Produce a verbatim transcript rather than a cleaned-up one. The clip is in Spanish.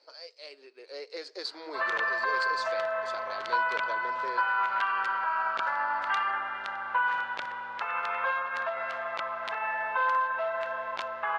Es, es muy es, es, es feo, o sea, realmente, realmente...